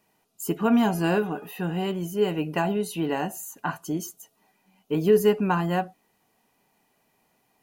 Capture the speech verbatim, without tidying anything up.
Ses premières œuvres furent réalisées avec Darius Vilas, artiste, et Josep Maria